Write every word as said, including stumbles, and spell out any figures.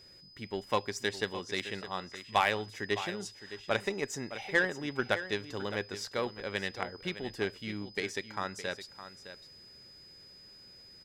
people focus their civilization on vile traditions, but I think it's inherently reductive to limit the scope of an entire people to a few basic concepts